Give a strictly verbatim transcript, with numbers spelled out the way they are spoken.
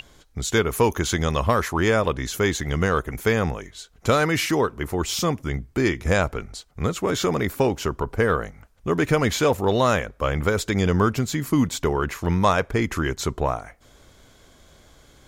instead of focusing on the harsh realities facing American families. Time is short before something big happens, and that's why so many folks are preparing. They're becoming self-reliant by investing in emergency food storage from My Patriot Supply.